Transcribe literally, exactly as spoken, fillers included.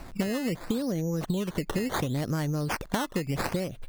I only feeling was mortification at my most awkward mistake.